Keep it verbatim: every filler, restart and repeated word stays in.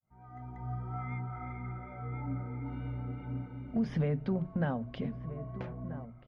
U svetu nauke.